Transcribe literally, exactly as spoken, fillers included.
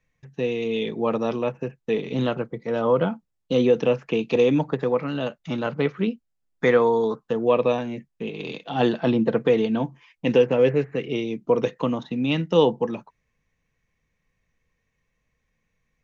este, guardarlas este, en la refrigeradora y hay otras que creemos que se guardan en la, en la refri, pero se guardan este, al, al intemperie, ¿no? Entonces a veces eh, por desconocimiento o por las